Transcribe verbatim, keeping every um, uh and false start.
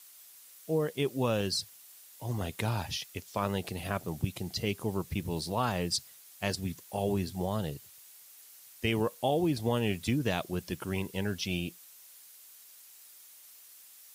or it was, oh my gosh, it finally can happen. We can take over people's lives as we've always wanted. They were always wanting to do that with the green energy